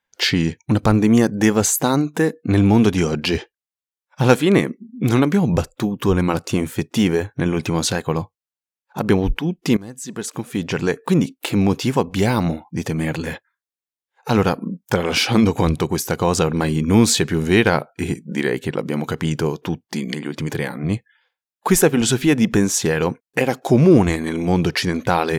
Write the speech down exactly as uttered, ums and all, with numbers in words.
C. Una pandemia devastante nel mondo di oggi. Alla fine non abbiamo battuto le malattie infettive nell'ultimo secolo. Abbiamo tutti i mezzi per sconfiggerle, quindi che motivo abbiamo di temerle? Allora, tralasciando quanto questa cosa ormai non sia più vera, e direi che l'abbiamo capito tutti negli ultimi tre anni, questa filosofia di pensiero era comune nel mondo occidentale